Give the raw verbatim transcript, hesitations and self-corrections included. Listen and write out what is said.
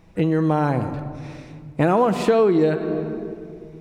in your mind. And I want to show you